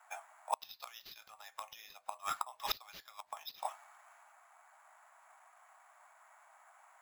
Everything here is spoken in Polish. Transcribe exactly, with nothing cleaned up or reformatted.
od stolicy do najbardziej zapadłych kątów sowieckiego państwa.